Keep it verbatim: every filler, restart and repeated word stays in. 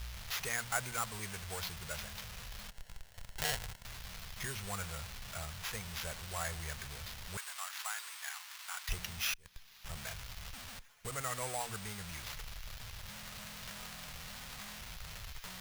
Dan, I do not believe that divorce is the best answer. Here's one of the um, things that why we have divorce. Women are finally now not taking shit from men. Women are no longer being abused.